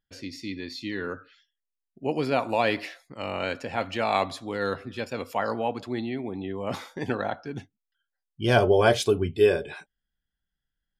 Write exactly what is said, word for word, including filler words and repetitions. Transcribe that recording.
S E C this year. What was that like uh, to have jobs where did you have to have a firewall between you when you uh, interacted? Yeah, well, actually we did.